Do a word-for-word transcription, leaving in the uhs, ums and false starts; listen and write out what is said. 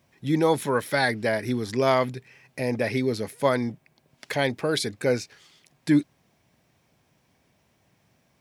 you know for a fact that he was loved and that he was a fun, kind person. Because through